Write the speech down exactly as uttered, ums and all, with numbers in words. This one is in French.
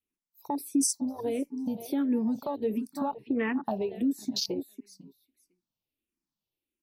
Francis Mouret détient le record de victoires finales avec douze succès.